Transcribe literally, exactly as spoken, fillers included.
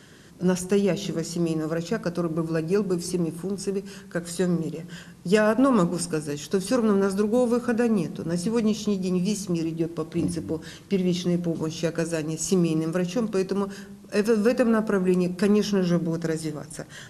настоящего семейного врача, который бы владел бы всеми функциями, как в всем мире. Я одно могу сказать, что все равно у нас другого выхода нету. На сегодняшний день весь мир идет по принципу первичной помощи, оказания семейным врачом, поэтому в этом направлении, конечно же, будет развиваться.